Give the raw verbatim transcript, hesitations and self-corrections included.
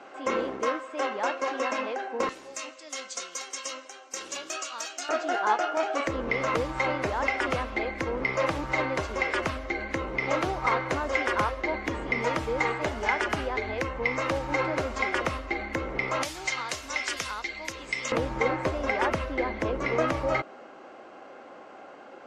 ने दिल से याद किया है फोन। आत्मा जी आपको किसी ने दिल से याद किया है फोन कबूतर जी। हेलो आत्मा जी आपको किसी ने दिल से याद किया है फोन कबूतर जी। हेलो आत्मा जी आपको किसी ने दिल से याद किया है फोन को